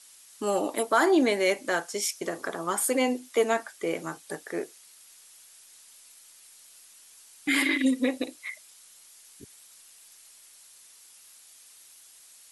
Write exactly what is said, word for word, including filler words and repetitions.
もうやっぱアニメで得た知識だから忘れてなくて、全く。